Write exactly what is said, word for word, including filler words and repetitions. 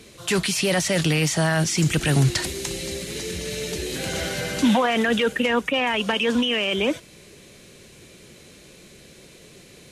Yo quisiera hacerle esa simple pregunta. Bueno, yo creo que hay varios niveles.